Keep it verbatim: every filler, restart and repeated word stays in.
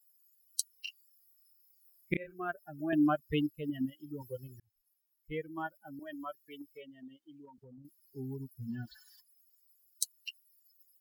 Ker mar ang'wen mar piny Kenya ne iluongo ni ng'a? Ker mar ang'wen mar piny Kenya ne iluongo ni Uhuru Kenyatta.